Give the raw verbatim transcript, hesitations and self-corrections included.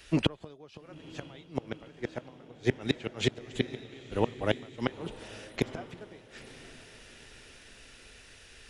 un trozo de hueso grande que se llama istmo, me parece que se llama una cosa así, me han dicho, no sé si te lo estoy diciendo, pero bueno, por ahí más o menos, que está, fíjate,